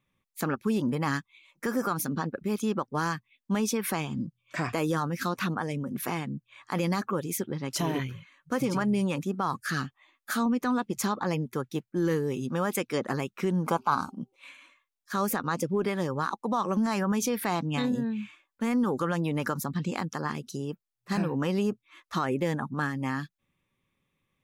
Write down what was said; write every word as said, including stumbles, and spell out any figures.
สำหรับผู้หญิงด้วยนะก็คือความสัมพันธ์ประเภทที่บอกว่าไม่ใช่แฟนแต่ยอมให้เขาทำอะไรเหมือนแฟนอันนี้น่ากลัวที่สุดเลยนะกิฟต์เพราะถึงวันนึงอย่างที่บอกค่ะเขาไม่ต้องรับผิดชอบอะไรในตัวกิฟต์เลยไม่ว่าจะเกิดอะไรขึ้นก็ตามเขาสามารถจะพูดได้เลยว่าก็บอกแล้วไงว่าไม่ใช่แฟนไงเพราะฉะนั้นหนูกำลังอยู่ในความสัมพันธ์ที่อันตรายกิฟต์ถ้าหนูไม่รีบถอยเดินออกมานะ